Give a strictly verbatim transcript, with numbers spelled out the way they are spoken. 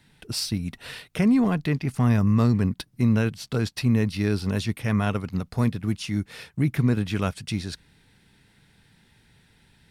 a seed. Can you identify a moment in those, those teenage years and as you came out of it and the point at which you recommitted your life to Jesus?